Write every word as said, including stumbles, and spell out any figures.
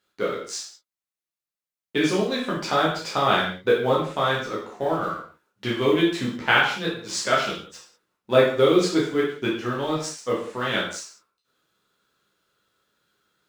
goats. It is only from time to time that one finds a corner devoted to passionate discussions, like those with which the journalists of France